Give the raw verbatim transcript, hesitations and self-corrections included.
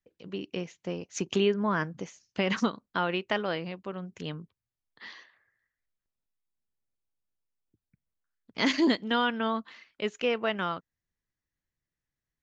vi- este, ciclismo antes, pero ahorita lo dejé por un tiempo. No, no, es que bueno,